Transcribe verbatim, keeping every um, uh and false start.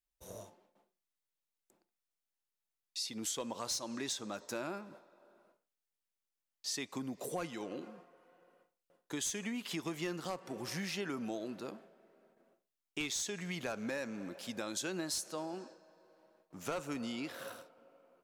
Si nous sommes rassemblés ce matin, c'est que nous croyons que celui qui reviendra pour juger le monde est celui-là même qui, dans un instant, va venir